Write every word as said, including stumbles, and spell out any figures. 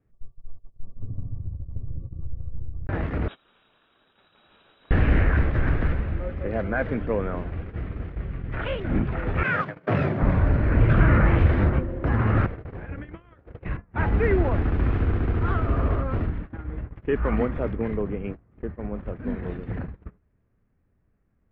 They have map control now. Enemy mark! I see one! Kid from one side's going to go get him. Kid from one side's going to go get him.